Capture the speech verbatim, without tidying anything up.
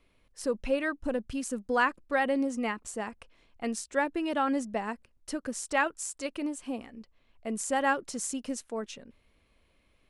So Peter put a piece of black bread in his knapsack, and strapping it on his back, took a stout stick in his hand, and set out to seek his fortune.